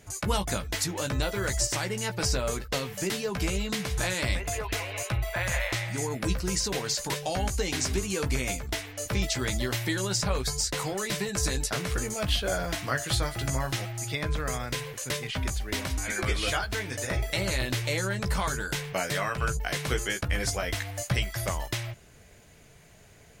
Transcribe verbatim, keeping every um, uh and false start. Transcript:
Welcome to another exciting episode of Video Game Bang. Video Game Bang. Your weekly source for all things video game. Featuring your fearless hosts, Corey Vincent. I'm pretty much uh, Microsoft and Marvel. The cans are on. The issue gets real. People get shot during the day? And Aaron Carter. Buy the armor, I equip it, and it's like pink thong.